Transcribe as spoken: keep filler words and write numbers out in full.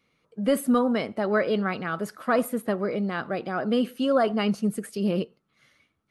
this moment that we're in right now, this crisis that we're in now right now, it may feel like nineteen sixty-eight.